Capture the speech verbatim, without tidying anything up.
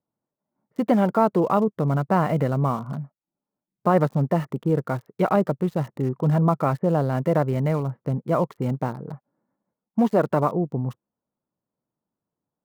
Sitten hän kaatuu avuttomana pää edellä maahan. Taivas on tähti kirkas ja aika pysähtyy, kun hän makaa selällään terävien neulasten ja oksien päällä. Musertava uupumus